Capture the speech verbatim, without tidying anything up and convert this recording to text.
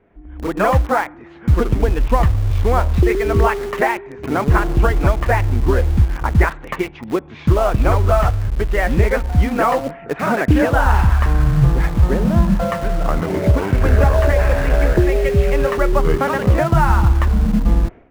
With no practice, put you in the trunk, slump, sticking them like a cactus. And I'm concentrating on fact and grip. I got to hit you with the slug, no love. Bitch ass nigga, you know, it's Hunter Killer. Really? I know it's put you in duct tape, you thinking in the river, Hunter Killer.